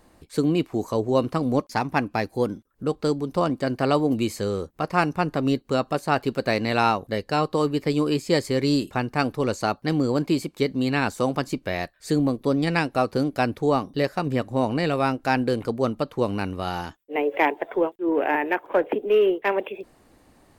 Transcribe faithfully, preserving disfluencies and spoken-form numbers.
ซึ่งมีผู้เข้าร่วมทั้งหมด สามพัน ปลายคนดรบุญทรจันทรวงศ์วิเศษประธานพันธมิตรเพื่อประชาธิปไตยในลาวได้กล่าวต่อวิทยุเอเชียเสรีผ่านทางโทรศัพท์ในมื้อวันที่สิบเจ็ดมีนาคมสองพันสิบแปดซึ่งเบื้องต้นยะนางกล่าวถึงการท้วงและคำเรียกร้องในระหว่างการเดินขบวนประท้วงนั้นว่าในการประท้วงอยู่นครซิดนีย์ทางวันที่